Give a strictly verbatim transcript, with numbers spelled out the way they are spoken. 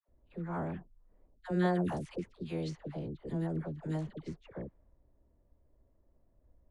Urara, a man about sixty years of age and a member of the Methodist Church.